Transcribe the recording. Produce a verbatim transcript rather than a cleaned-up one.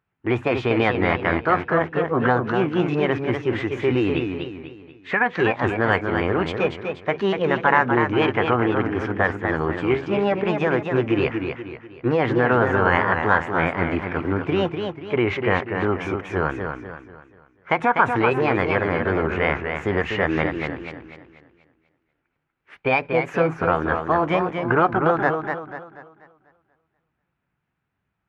Блестящая медная окантовка и уголки в виде нераспустившихся лилий. Широкие основательные ручки, такие и на парадную дверь какого-нибудь государственного учреждения приделать не грех. Нежно-розовая атласная обивка внутри, крышка двухсекционная. Хотя последнее, наверное, было уже совершенно лишним. В пятницу, ровно в полдень, гроб был до...